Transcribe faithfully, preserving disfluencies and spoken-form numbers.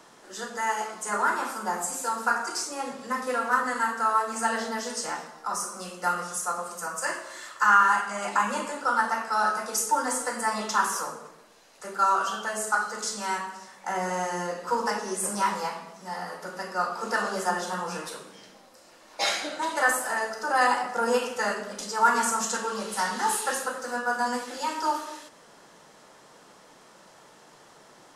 że te działania fundacji są faktycznie nakierowane na to niezależne życie osób niewidomych i słabowidzących, a, a nie tylko na tako, takie wspólne spędzanie czasu, tylko że to jest faktycznie e, ku takiej zmianie, e, do tego, ku temu niezależnemu życiu. No i teraz, e, które projekty czy działania są szczególnie cenne z perspektywy badanych klientów?